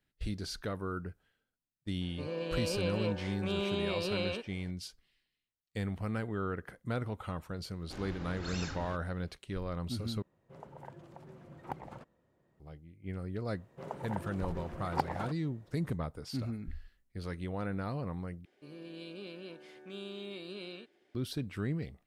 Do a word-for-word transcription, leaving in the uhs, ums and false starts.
he discovered the presenilin genes, which are the Alzheimer's genes. And one night we were at a medical conference and it was late at night. We're in the bar having a tequila, and I'm so, mm-hmm. so like, you know, you're like heading for a Nobel Prize. Like, how do you think about this stuff? Mm-hmm. He's like, you want to know? And I'm like, lucid dreaming.